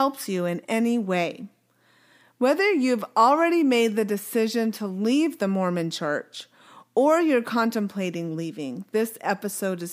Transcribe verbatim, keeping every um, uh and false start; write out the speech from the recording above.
helps you in any way. Whether you've already made the decision to leave the Mormon Church or you're contemplating leaving, this episode is